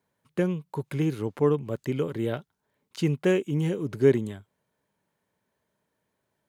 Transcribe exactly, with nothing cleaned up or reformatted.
ᱢᱤᱫᱴᱟᱝ ᱠᱩᱠᱞᱤ ᱨᱚᱯᱚᱲ ᱵᱟᱹᱛᱤᱞᱚᱜ ᱨᱮᱭᱟᱜ ᱪᱤᱱᱛᱟᱹ ᱤᱧᱮ ᱩᱫᱽᱜᱟᱹᱨᱤᱧᱟ ᱾